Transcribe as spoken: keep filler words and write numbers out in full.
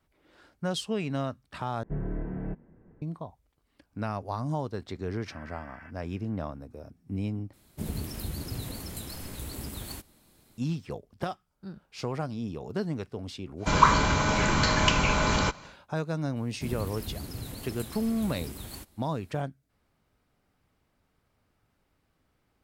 那所以呢，他警告，那往后的这个日程上啊，那一定要那个您已有的，嗯，手上已有的那个东西如何？还有刚刚我们徐教授讲，这个中美贸易战。